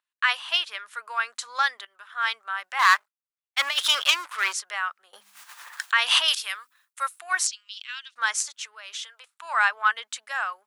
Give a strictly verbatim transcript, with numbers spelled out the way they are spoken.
I hate him for going to London behind my back and making inquiries about me. I hate him for forcing me out of my situation before I wanted to go.